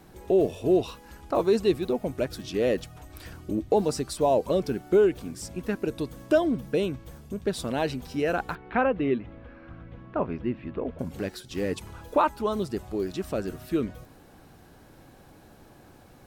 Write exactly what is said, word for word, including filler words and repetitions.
horror, talvez devido ao complexo de Édipo. O homossexual Anthony Perkins interpretou tão bem um personagem que era a cara dele, talvez devido ao complexo de Édipo. Quatro anos depois de fazer o filme,